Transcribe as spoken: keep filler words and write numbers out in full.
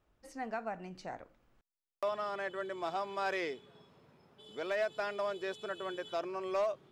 వర్ణించారు. కరోనా అనేటువంటి మహమ్మారి విలయ తాండవం చేస్తున్నటువంటి తరుణంలో